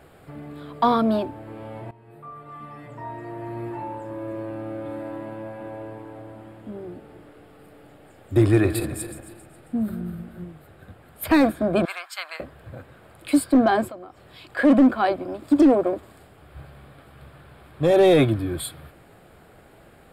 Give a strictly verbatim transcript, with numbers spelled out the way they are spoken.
Amin. Deli reçeli. Hmm. Sensin deli reçeli. Küstüm ben sana. Kırdın kalbimi. Gidiyorum. Nereye gidiyorsun?